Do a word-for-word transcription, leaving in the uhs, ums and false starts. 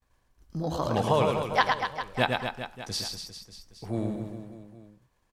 Mongolen. Mongolen. Ja, ja, ja. ja, ja, ja, ja. Dus, dus, dus, dus, hoe...